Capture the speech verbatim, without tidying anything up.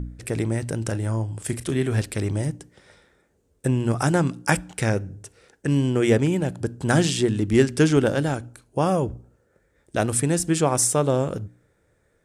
الكلمات أنت اليوم فيك تقولي له هالكلمات إنه أنا مأكد إنه يمينك بتنجي اللي بيلتجوا لإلك. واو. لأنه في ناس بيجوا على الصلاة